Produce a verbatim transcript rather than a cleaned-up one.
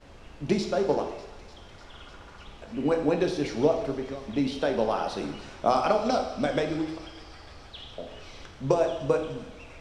Destabilize. When, when does this rupture become destabilizing? Uh, I don't know. Maybe we. But but.